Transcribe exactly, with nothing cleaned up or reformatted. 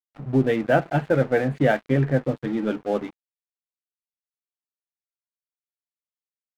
budeidad hace referencia a aquel que ha conseguido el bodhi.